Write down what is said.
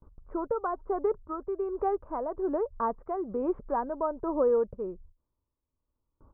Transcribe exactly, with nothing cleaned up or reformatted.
ছোট বাচ্চাদের প্রতিদিনকার খেলাধুলোয় আজকাল বেশ প্রাণবন্ত হয়ে ওঠে।